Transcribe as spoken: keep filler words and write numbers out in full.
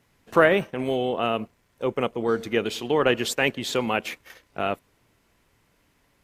Pray, and we'll um, open up the Word together. So, Lord, I just thank you so much uh,